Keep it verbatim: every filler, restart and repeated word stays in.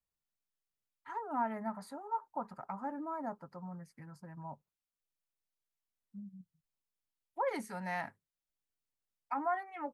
多分あれ、なんか小学校とか上がる前だったと思うんですけど、それも。うん、多いですよね。あまりにも